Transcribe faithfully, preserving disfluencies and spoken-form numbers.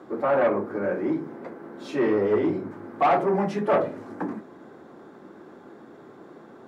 Executarea lucrării cei patru muncitori.